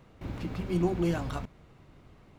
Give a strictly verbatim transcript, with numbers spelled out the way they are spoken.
พี่พี่มีลูกหรือยังครับ